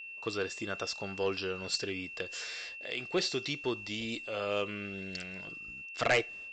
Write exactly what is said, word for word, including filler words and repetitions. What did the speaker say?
cosa destinata a sconvolgere le nostre vite. In questo tipo di um, fretta